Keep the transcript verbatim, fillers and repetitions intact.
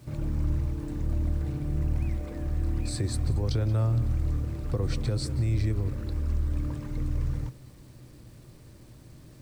Jsi stvořena pro šťastný život.